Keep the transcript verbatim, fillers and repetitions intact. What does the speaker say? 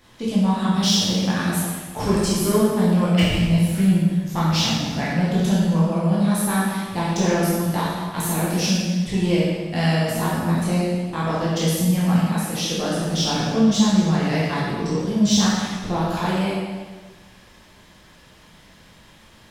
دیگه ما همش داریم از کورتیزول و نورپینفرین فانکشن میکنن. اینا دو تا نوروهورمون هستن، در دراز مدت اثراتشون توی سلامت عوارض جسمی ما این هستش که باعث فشار خون میشن، بیماری‌های قلبی عروقی میشن، پلاک‌های